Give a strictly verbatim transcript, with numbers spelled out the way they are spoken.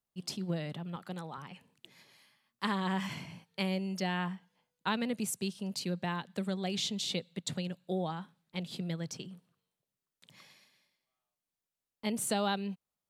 weighty word, I'm not going to lie. Uh, and uh, I'm going to be speaking to you about the relationship between awe and humility. And so um,